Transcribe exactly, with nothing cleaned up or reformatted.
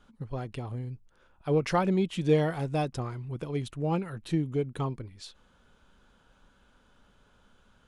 replied Calhoun. I will try to meet you there at that time with at least one or two good companies.